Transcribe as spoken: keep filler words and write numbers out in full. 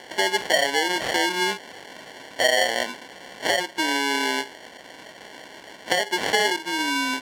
thirty-seven, thirty, and thirty, thirty, thirty.